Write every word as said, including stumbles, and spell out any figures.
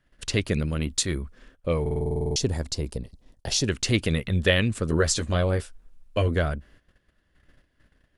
I've taken the money too. Oh, I should have taken it. I should have taken it, and then, for the rest of my life, oh God.